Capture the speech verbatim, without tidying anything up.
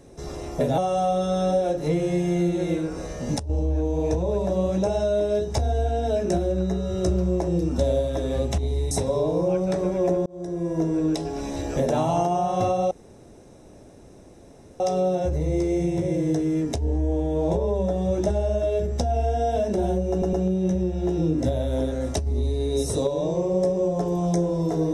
Radhe